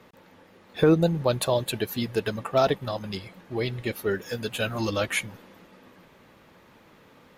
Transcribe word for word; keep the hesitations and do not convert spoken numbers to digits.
Hillman went on to defeat the Democratic nominee, Wayne Gifford, in the general election.